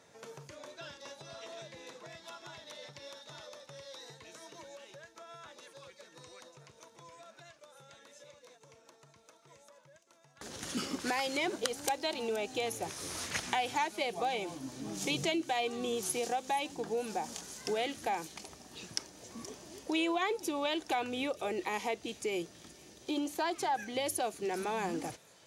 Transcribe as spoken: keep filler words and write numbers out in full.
My name is Catherine Wekesa. I have a poem written by Miss Robai Kubumba. Welcome. We want to welcome you on a happy day in such a place of Namawanga.